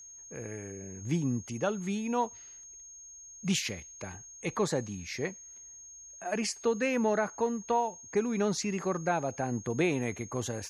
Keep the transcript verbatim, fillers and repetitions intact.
eh, vinti dal vino, discetta. E cosa dice? Aristodemo raccontò che lui non si ricordava tanto bene che cosa